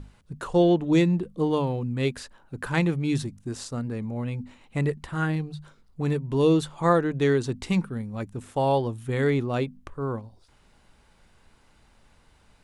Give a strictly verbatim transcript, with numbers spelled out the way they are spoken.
The cold wind alone makes a kind of music this Sunday morning, and at times when it blows harder there is a tinkering like the fall of very light pearls.